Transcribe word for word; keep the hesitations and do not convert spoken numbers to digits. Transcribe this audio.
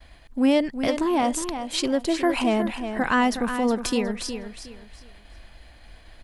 When, when at last, at last she lifted she her lifted head, her, head, her eyes her were full eyes of were tears. Full of tears.